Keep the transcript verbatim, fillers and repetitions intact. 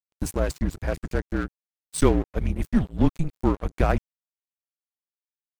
this last year as a pass protector. So, I mean, if you're looking for a guy